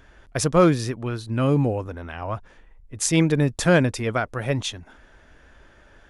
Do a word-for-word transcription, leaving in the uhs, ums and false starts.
I suppose it was no more than an hour. It seemed an eternity of apprehension.